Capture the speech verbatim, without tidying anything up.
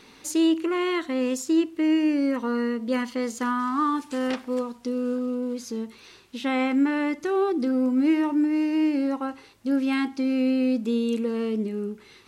Si claire et si pure, bienfaisante pour tous, j'aime ton doux murmure, d'où viens-tu, dis-le-nous.